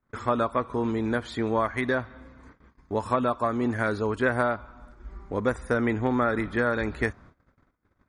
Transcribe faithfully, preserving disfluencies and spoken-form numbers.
خلقكم من نفس واحدة وخلق منها زوجها وبث منهما رجالا كثيرا